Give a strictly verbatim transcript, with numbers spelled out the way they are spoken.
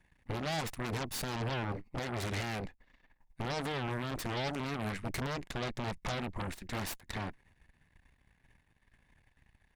At last we had helped Sam home. Night was at hand, and although we ran through all the neighbors, we could not collect enough powder parts to test the cap.